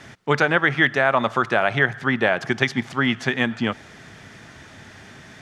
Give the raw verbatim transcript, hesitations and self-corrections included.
which I never hear dad on the first dad. I hear three dads, because it takes me three to end, you know.